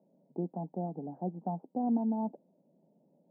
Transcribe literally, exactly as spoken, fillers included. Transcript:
détenteur de la résidence permanente